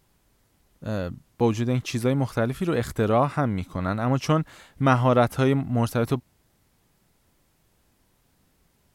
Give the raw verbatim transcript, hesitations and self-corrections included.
با وجود این چیزهای مختلفی رو اختراع هم میکنن، اما چون مهارت‌های مرتبط